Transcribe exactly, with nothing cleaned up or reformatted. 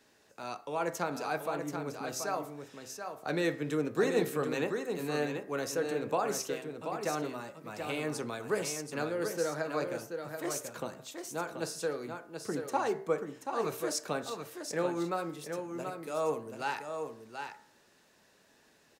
Uh, a lot of times uh, I find even with myself, even with myself, I may have been doing the breathing for a minute, breathing and then minute, when I start doing the body scan, doing the body I'll get down to my, my hands or my wrists, and I'll notice that I'll have like a fist clench, not necessarily pretty tight, but I'll have a fist clench, and it will remind me just to let it go and relax.